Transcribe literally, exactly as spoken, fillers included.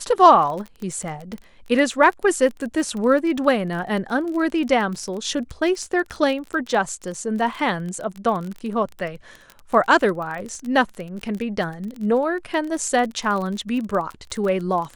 First of all, he said, it is requisite that this worthy duenna and unworthy damsel should place their claim for justice in the hands of Don Quixote, for otherwise nothing can be done, nor can the said challenge be brought to a lawful